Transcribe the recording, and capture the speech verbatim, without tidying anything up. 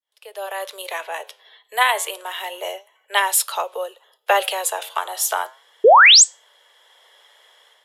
که دارد می رود. نه از این محله، نه از کابل، بلکه از افغانستان.